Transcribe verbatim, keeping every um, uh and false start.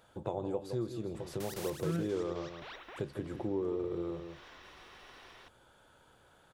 Parents divorcés aussi, donc forcément ça doit pas aider. Euh, le fait que du coup. Euh,